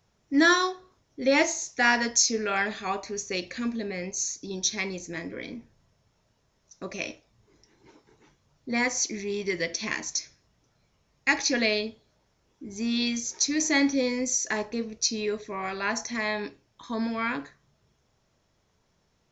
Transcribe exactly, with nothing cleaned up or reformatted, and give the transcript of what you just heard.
Now, let's start to learn how to say compliments in Chinese Mandarin. Okay, let's read the test. Actually, these two sentences I gave to you for last time homework.